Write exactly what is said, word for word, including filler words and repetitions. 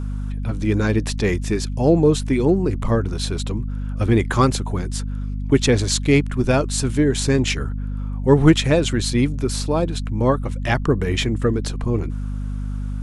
of the United States is almost the only part of the system of any consequence which has escaped without severe censure, or which has received the slightest mark of approbation from its opponent.